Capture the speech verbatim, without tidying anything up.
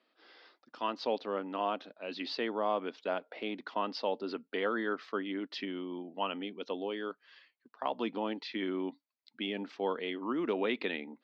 the consult or not. As you say, Rob, if that paid consult is a barrier for you to want to meet with a lawyer, you're probably going to be in for a rude awakening